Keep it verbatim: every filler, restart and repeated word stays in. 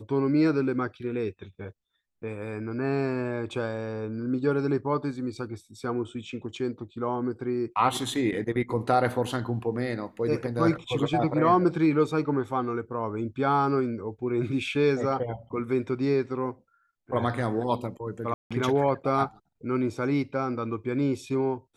Autonomia delle macchine elettriche. Eh, non è, cioè, nel migliore delle ipotesi mi sa che siamo sui cinquecento chilometri. Ah, sì, sì, e devi contare forse anche un po' meno, poi E dipende da poi che cosa vai a cinquecento prendere. chilometri lo sai come fanno le prove? In piano in- oppure in Eh, discesa, certo. col vento dietro, Con la eh, macchina vuota poi, con perché la macchina comincia a vuota, caricare. non in salita, andando pianissimo.